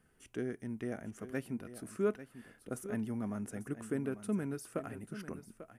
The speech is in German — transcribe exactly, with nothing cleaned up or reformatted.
in der ein Verbrechen dazu führt, dass ein junger Mann sein Glück findet, zumindest für einige Stunden.